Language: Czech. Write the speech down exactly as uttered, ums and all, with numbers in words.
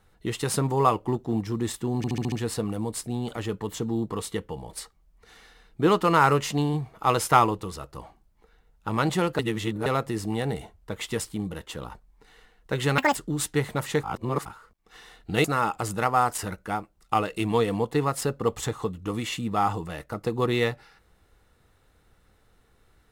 Ještě jsem volal klukům judistům, že jsem nemocný a že potřebuju prostě pomoc. Bylo to náročný, ale stálo to za to. A manželka, když dělala ty změny, tak štěstím brečela. Takže nakonec úspěch na všech úrovních. Nejsná a zdravá dcerka, ale i moje motivace pro přechod do vyšší váhové kategorie